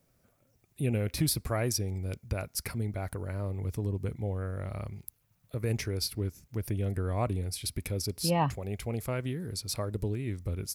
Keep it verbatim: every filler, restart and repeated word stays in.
you know, too surprising that that's coming back around with a little bit more um, of interest with, with the younger audience, just because it's yeah. twenty, twenty-five years. It's hard to believe, but it's